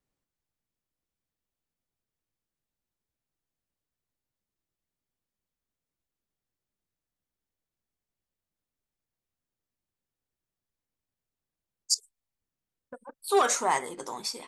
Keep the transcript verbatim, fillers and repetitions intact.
做出来的一个东西。